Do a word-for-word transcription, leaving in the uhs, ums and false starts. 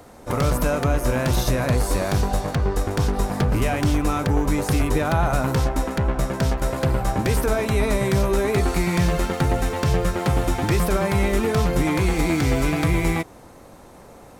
Просто возвращайся, я не могу без тебя, без твоей улыбки, без твоей любви.